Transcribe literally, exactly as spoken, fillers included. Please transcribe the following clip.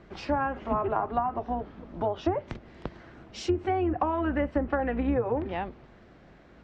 trust, blah, blah, blah, the whole bullshit. She's saying all of this in front of you. Yep.